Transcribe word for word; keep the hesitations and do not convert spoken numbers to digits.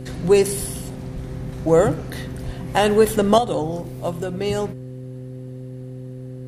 with work and with the model of the male